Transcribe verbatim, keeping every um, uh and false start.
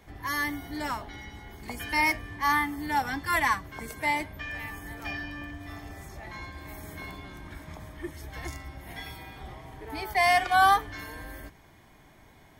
and love. Respect and love. Ancora. Respect. Mi fermo.